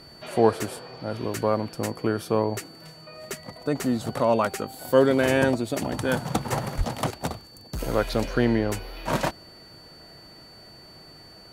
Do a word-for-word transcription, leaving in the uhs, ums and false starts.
Forces, nice little bottom to them, clear sole. I think these were called like the Ferdinands or something like that. They're like some premium